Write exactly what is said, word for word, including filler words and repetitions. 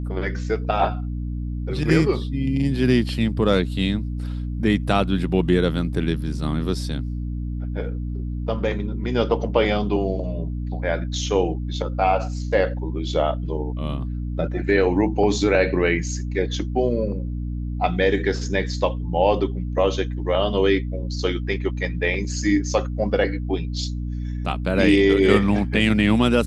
Como é que você tá? Tranquilo? Direitinho, direitinho por aqui. Deitado de bobeira vendo televisão. E você? É, também, menina, eu tô acompanhando um, um reality show que já tá há séculos já no, ah. na T V, o RuPaul's Drag Race, que é tipo um America's Next Top Model com Project Runway, com So You Think You Can Dance, só que com drag queens. Tá, peraí, e... eu, eu não tenho nenhuma dessas